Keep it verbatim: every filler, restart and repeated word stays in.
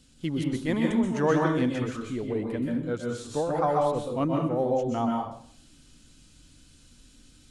He was beginning to enjoy the interest he awakened as the storehouse of undivulged knowledge.